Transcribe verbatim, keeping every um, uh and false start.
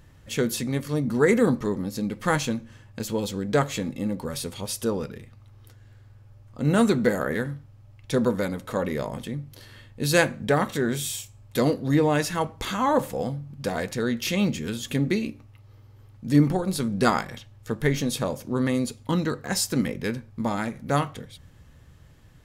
showed significantly greater improvements in depression, as well as a reduction in aggressive hostility. Another barrier to preventive cardiology is that doctors don't realize how powerful dietary changes can be. The importance of diet for patients' health remains underestimated by doctors.